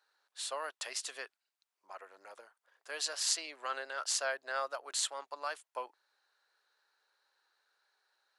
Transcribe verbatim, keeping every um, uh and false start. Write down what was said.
"Sorry taste of it," muttered another. "There's a sea running outside now that would swamp a lifeboat."